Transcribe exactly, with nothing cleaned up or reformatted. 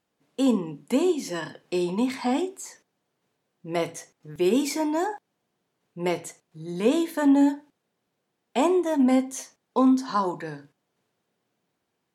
in deze eenigheid, met wezenen, met levenen, ende met onthouden.